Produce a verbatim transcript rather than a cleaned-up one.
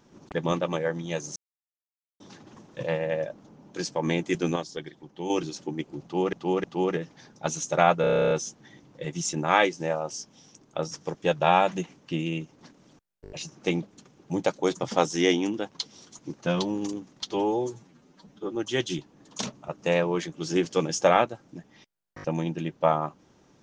demanda maior minhas, é, principalmente dos nossos agricultores, os fumicultores, as estradas é, vicinais, né, as, as propriedades, que a gente tem muita coisa para fazer ainda. Então, estou no dia a dia. Até hoje, inclusive, estou na estrada, né? Estamos indo ali para